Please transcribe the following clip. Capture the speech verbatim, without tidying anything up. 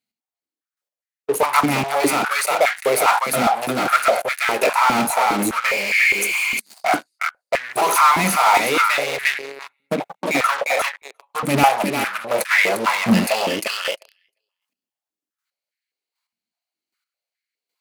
คือคนทำงานบริษัทบริษัทแบบบริษัทบริษัทนึงก็จะกระจายแต่ทางทางในเป็นพ่อค้าไม่ขายในในเขาพูดไม่ได้ไม่ได้เมืองไทยอะไรเหมือนกันเลย